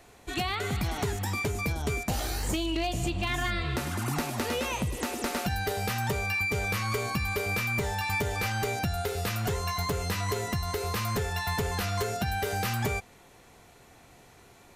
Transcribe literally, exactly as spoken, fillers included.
Sing duwe Cikarang.